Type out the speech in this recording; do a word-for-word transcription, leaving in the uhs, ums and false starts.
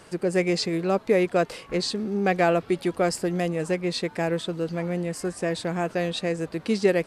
Az egészségügyi lapjaikat, és megállapítjuk azt, hogy mennyi az egészségkárosodott, meg mennyi a szociálisan hátrányos helyzetű kisgyerek.